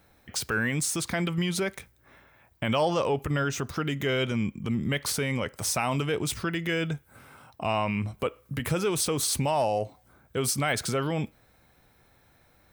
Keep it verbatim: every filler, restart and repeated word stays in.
experience this kind of music. And all the openers were pretty good, and the mixing, like the sound of it was pretty good. Um, but because it was so small, it was nice because everyone